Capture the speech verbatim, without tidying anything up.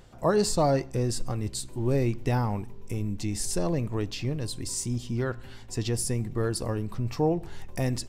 R S I is on its way down in the selling region, as we see here, suggesting bears are in control, and